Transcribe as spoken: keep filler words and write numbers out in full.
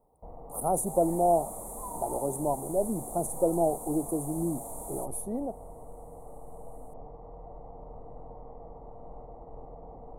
Principalement, malheureusement à mon avis, principalement aux États-Unis et en Chine.